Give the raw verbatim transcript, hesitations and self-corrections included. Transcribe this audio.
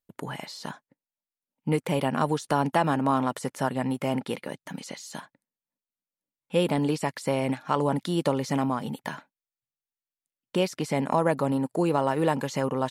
puheessa. Nyt heidän avustaan tämän Maanlapset-sarjan niteen kirjoittamisessa. Heidän lisäkseen haluan kiitollisena mainita. Keskisen Oregonin kuivalla ylänköseudulla